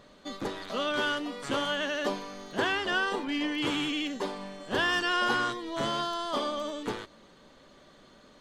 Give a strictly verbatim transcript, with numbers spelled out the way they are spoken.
For I'm tired and I'm weary and I'm